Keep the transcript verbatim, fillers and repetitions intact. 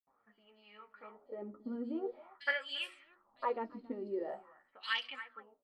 seeing you close to them closing, but at least I got to show you this. So I can sleep